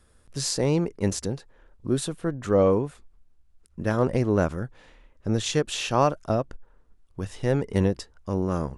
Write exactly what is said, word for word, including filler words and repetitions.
The same instant, Lucifer drove down a lever, and the ship shot up with him in it alone.